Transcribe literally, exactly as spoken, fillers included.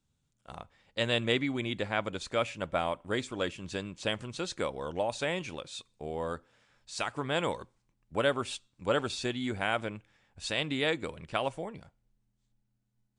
Uh, and then maybe we need to have a discussion about race relations in San Francisco or Los Angeles or Sacramento or whatever whatever city you have in San Diego in California.